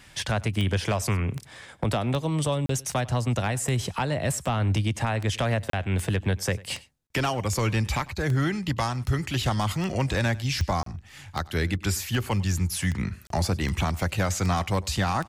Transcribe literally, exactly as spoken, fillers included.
Strategie beschlossen. Unter anderem sollen bis zweitausenddreißig alle S-Bahnen digital gesteuert werden, Philipp Nützig. Genau, das soll den Takt erhöhen, die Bahn pünktlicher machen und Energie sparen. Aktuell gibt es vier von diesen Zügen. Außerdem plant Verkehrssenator Tjag,